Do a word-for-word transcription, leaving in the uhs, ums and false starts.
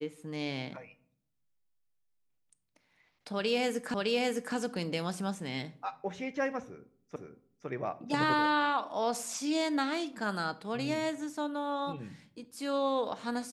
ですね。はい。とりあえず、とりあえず家族に電話しますね。あ、教えちゃいますそそれは、いそのこと。やー、教えないかな。とりあうん。えず、その、うん。一応話